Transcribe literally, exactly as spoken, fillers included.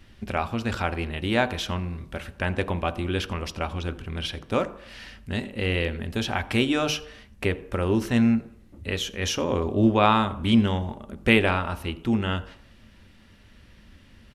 trabajos de jardinería que son perfectamente compatibles con los trabajos del primer sector. ¿eh? Eh, entonces, aquellos que producen es, eso, uva, vino, pera, aceituna,